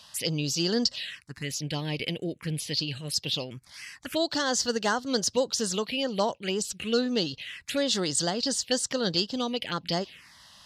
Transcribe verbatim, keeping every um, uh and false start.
In New Zealand, the person died in Auckland City Hospital. The forecast for the government's books is looking a lot less gloomy. Treasury's latest fiscal and economic update